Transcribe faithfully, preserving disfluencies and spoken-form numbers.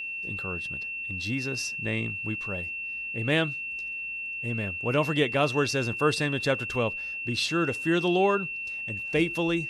encouragement. In Jesus' name we pray. Amen. Amen. Well, don't forget, God's word says in First Samuel chapter twelve, be sure to fear the Lord and faithfully